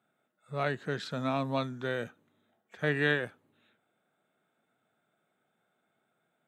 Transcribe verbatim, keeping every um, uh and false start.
like খ্রিস্টান মধ্যে থেকে